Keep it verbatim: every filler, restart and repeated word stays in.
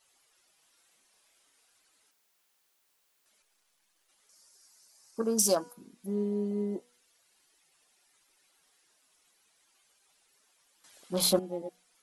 Por exemplo, de... deixa-me ver.